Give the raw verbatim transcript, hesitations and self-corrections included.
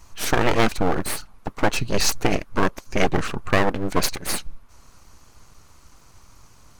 Shortly afterwards, the Portuguese state bought the theatre from private investors.